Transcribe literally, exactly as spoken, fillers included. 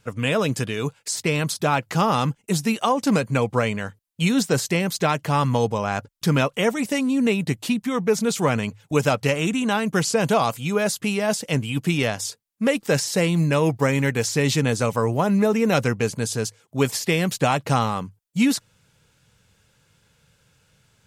of mailing to do, Stamps dot com is the ultimate no-brainer. Use the Stamps dot com mobile app to mail everything you need to keep your business running with up to eighty-nine percent off U S P S and U P S. Make the same no-brainer decision as over one million other businesses with Stamps dot com. Use